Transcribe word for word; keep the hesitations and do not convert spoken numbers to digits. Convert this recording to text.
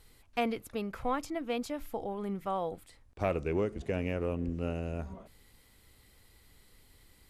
And it's been quite an adventure for all involved. Part of their work is going out on uh,